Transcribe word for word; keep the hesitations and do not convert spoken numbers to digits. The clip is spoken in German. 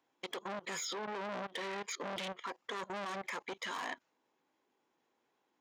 des Solow-Modells um den Faktor Humankapital.